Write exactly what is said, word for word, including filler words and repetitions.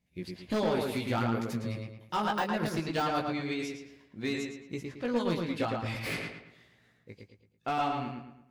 He'll always be John Wick to me. I'm, I've never seen the John Wick movies, but it'll always be John Wick. Um,